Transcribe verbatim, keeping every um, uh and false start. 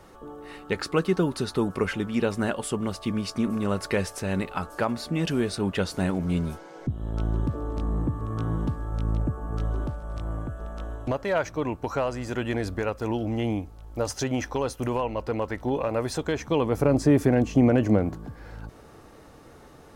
Jak spletitou cestou prošly výrazné osobnosti místní umělecké scény a kam směřuje současné umění? Matyáš Kodl pochází z rodiny sběratelů umění. Na střední škole studoval matematiku a na vysoké škole ve Francii finanční management.